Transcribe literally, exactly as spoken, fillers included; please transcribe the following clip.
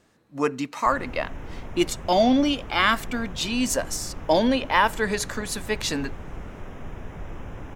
would depart again. It's only after Jesus, only after his crucifixion, that